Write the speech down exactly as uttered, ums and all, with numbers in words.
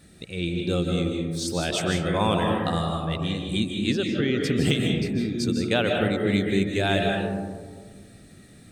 A E W slash Ring of Honor, um, and he, he he's a pretty intimidating dude. So they got a pretty pretty big guy.